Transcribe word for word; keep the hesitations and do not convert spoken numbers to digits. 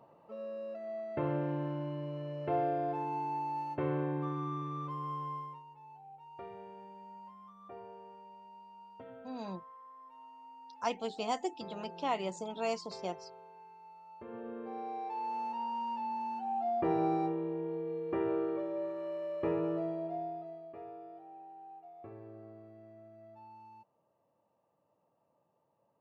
Mm. Ay, pues fíjate que yo me quedaría sin redes sociales.